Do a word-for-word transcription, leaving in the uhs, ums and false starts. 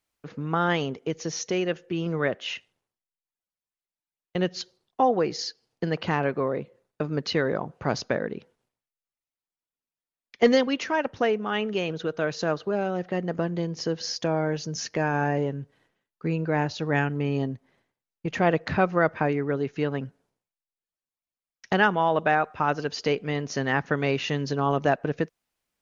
of mind. It's a state of being rich. And it's always in the category of material prosperity. And then we try to play mind games with ourselves. Well, I've got an abundance of stars and sky and green grass around me. And you try to cover up how you're really feeling. And I'm all about positive statements and affirmations and all of that. But if it's